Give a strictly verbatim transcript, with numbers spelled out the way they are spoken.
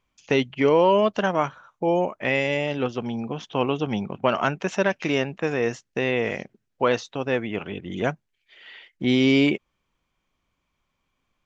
Este, yo trabajo en los domingos, todos los domingos. Bueno, antes era cliente de este puesto de birrería y